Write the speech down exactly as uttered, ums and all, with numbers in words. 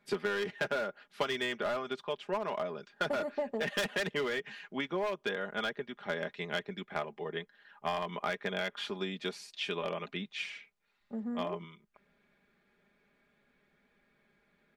It's a very uh, funny named island. It's called Toronto Island. Anyway, we go out there, and I can do kayaking. I can do paddleboarding. Um, I can actually just chill out on a beach. Mm-hmm. Um,